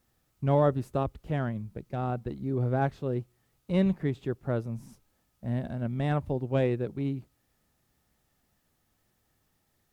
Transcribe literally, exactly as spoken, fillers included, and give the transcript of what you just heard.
Nor have you stopped caring, but God, that you have actually increased your presence in, in a manifold way, that we